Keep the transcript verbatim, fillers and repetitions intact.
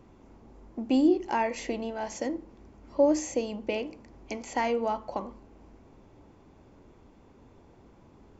B R Sreenivasan Ho See Beng and Sai Hua Kuan